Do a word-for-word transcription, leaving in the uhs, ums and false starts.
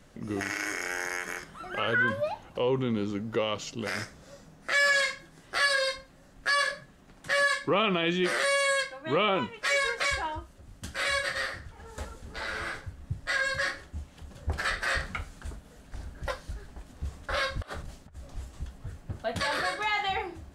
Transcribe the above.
Good. Odin, Odin is a gosling. Run, Isaac! Run! Watch out for brother!